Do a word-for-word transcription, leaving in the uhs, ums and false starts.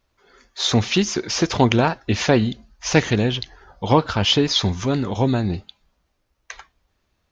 Son fils s'étrangla et faillit, sacrilège, recracher son von Romanet.